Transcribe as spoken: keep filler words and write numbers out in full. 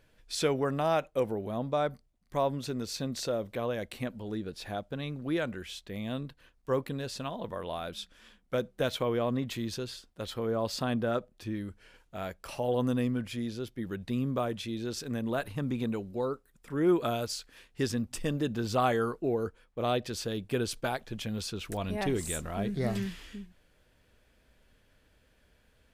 So we're not overwhelmed by problems in the sense of, golly, I can't believe it's happening. We understand brokenness in all of our lives, but that's why we all need Jesus. That's why we all signed up to uh, call on the name of Jesus, be redeemed by Jesus, and then let him begin to work through us his intended desire, or what I like to say, get us back to Genesis one and yes. two again, right? Yeah. Mm-hmm.